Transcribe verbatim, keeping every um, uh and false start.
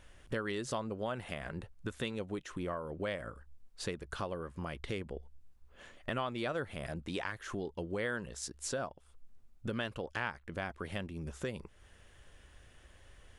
There is, on the one hand, the thing of which we are aware, say the color of my table, and on the other hand, the actual awareness itself, the mental act of apprehending the thing.